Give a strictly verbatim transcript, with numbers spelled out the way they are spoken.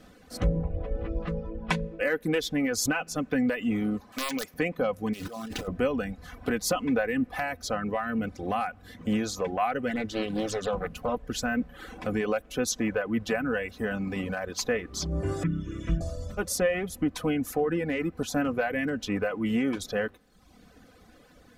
Air conditioning is not something that you normally think of when you go into a building, but it's something that impacts our environment a lot. It uses a lot of energy. It uses over twelve percent of the electricity that we generate here in the United States. It saves between forty and eighty percent of that energy that we use to air